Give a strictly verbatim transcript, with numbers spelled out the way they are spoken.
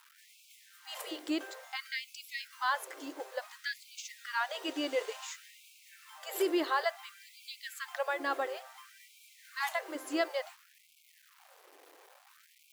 PPE kit N ninety five mask की उपलब्धता सुनिश्चित कराने के दिए निर्देश। किसी भी हालत में कोरोना का संक्रमण न बढ़े। बैठक में सीएम ने